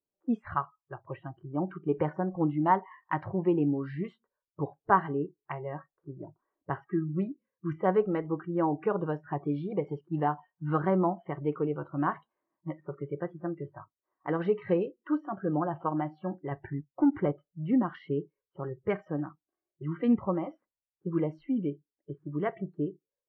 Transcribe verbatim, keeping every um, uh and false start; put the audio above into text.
Qui sera leur prochain client? Toutes les personnes qui ont du mal à trouver les mots justes pour parler à leurs clients. Parce que oui, vous savez que mettre vos clients au cœur de votre stratégie, ben c'est ce qui va vraiment faire décoller votre marque, sauf que c'est pas si simple que ça. Alors j'ai créé tout simplement la formation la plus complète du marché sur le persona. Je vous fais une promesse, si vous la suivez et si vous l'appliquez,